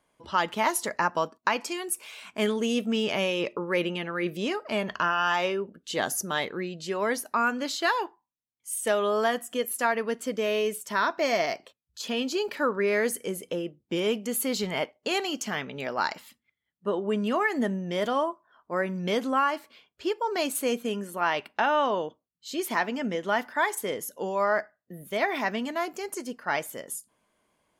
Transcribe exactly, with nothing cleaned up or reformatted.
Podcast or Apple iTunes and leave me a rating and a review, and I just might read yours on the show. So let's get started with today's topic. Changing careers is a big decision at any time in your life. But when you're in the middle or in midlife, people may say things like, oh, she's having a midlife crisis, or they're having an identity crisis.